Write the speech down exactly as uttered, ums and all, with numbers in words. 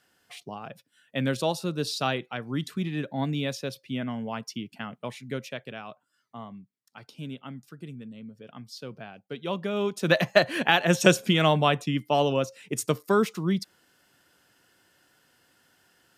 live. And there's also this site, I retweeted it on the S S P N on Y T account. Y'all should go check it out. Um, I can't, I'm forgetting the name of it. I'm so bad, but y'all go to the at S S P N on Y T, follow us. It's the first retweet.